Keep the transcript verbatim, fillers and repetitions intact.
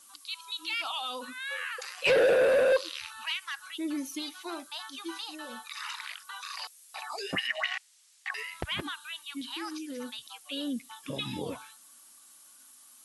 Kidney cat. Oh. Grandma brings you seafood, make you fit. Grandma bring you carrot juice, make you big.